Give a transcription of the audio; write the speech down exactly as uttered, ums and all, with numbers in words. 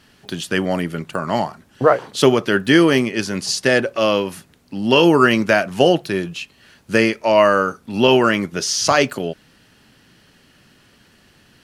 they won't even turn on. Right. So what they're doing is instead of lowering that voltage, they are lowering the cycle.